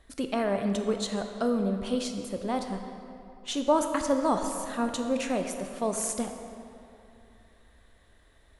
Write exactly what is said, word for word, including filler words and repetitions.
of the error into which her own impatience had led her, she was at a loss how to retrace the false step.